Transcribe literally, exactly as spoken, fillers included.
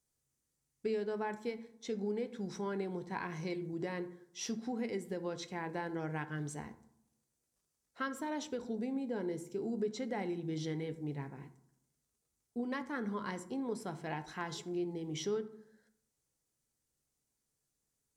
به یاد آورد که چگونه طوفان متأهل بودن شکوه ازدواج کردن را رقم زد. همسرش به خوبی می دانست که او به چه دلیل به ژنو می رود. او نه تنها از این مسافرت خشمگین نمی شد،